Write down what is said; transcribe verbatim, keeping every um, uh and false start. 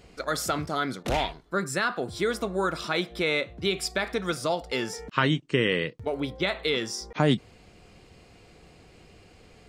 are sometimes wrong. For example, here's the word haike. The expected result is haike. What we get is haike.